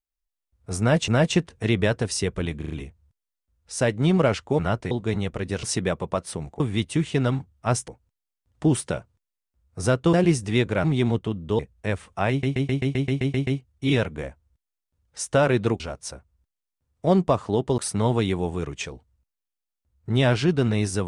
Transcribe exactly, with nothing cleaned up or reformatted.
Значит, значит, ребята все полегли. С одним рожком Ната долго не продержал себя по подсумку в Витюхином осту. Пусто. Зато дались две грамм ему тут до Ф I и Р Г. Старый друг жаться. Он похлопал, снова его выручил. Неожиданно из-за